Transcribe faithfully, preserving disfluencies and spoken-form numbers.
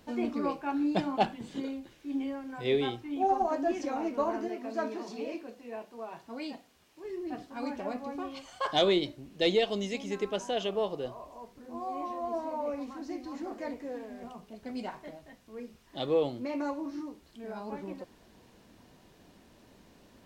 Des gros camions, tu sais. Il n'y en a pas oui. plus. Oh, attention, les bords, vous en faisiez. Côté à toi. Oui. Oui, oui. Ah oui, tu vois. Ah oui. D'ailleurs, on disait qu'ils étaient pas sages à bord. Oh, ils faisaient toujours quelques... quelques miracles. Oui. Ah bon. Même à Roujout. Même à Roujout.